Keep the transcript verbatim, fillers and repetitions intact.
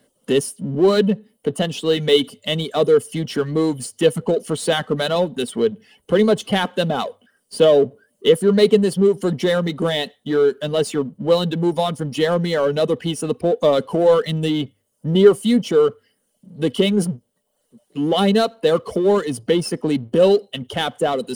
This would potentially make any other future moves difficult for Sacramento. This would pretty much cap them out. So if you're making this move for Jerami Grant, you're unless you're willing to move on from Jerami or another piece of the uh, core in the near future, the Kings lineup, their core is basically built and capped out at this